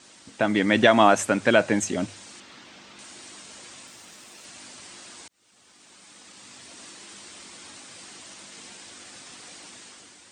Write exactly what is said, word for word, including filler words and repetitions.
también me llama bastante la atención.